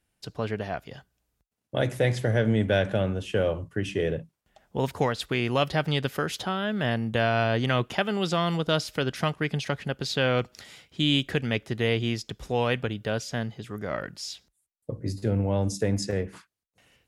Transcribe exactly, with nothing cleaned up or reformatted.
It's a pleasure to have you. Mike, thanks for having me back on the show. Appreciate it. Well, of course, we loved having you the first time, and, uh, you know, Kevin was on with us for the trunk reconstruction episode. He couldn't make today. He's deployed, but he does send his regards. Hope he's doing well and staying safe.